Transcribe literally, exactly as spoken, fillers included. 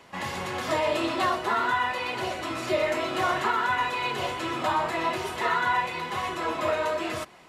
Play your part in it and share in your heart, and if you've already started, then the world is